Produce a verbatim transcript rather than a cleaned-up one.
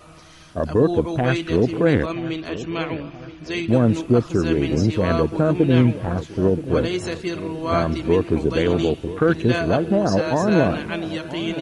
A book of pastoral prayer. One scripture readings and accompanying pastoral prayer. Tom's book is available for purchase right now online.